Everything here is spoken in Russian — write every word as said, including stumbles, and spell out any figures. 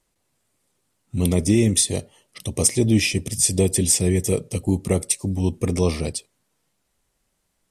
Мы надеемся, что последующие председатели Совета такую практику будут продолжать.